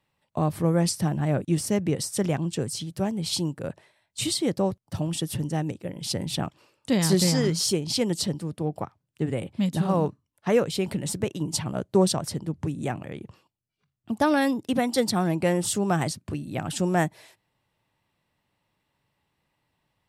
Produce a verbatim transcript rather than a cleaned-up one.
呃 Florestan 还有 Eusebius 这两者极端的性格其实也都同时存在每个人身上，对啊，只是显现的程度多寡，对不对？没错。然后还有些可能是被隐藏了多少程度不一样而已。当然一般正常人跟舒曼还是不一样，舒曼